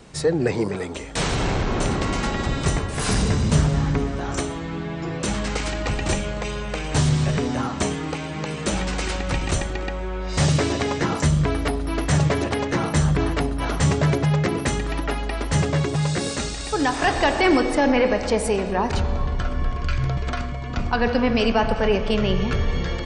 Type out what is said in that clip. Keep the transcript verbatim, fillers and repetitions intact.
से नहीं मिलेंगे। नफरत करते हैं मुझसे और मेरे बच्चे से युवराज। अगर तुम्हें मेरी बातों पर यकीन नहीं है